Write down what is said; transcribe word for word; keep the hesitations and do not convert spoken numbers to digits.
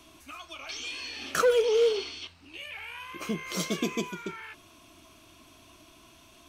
Not what I mean. Cling.